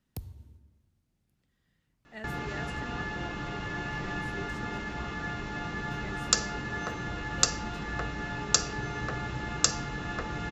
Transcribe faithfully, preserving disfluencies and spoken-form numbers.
As the astronaut walked into the translucent and slowly